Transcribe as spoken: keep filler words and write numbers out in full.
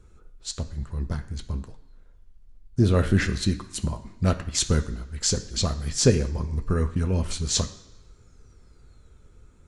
stopping to unpack this bundle. "These are official secrets, Martin, not to be spoken of, except, as I might say, among the parochial officers."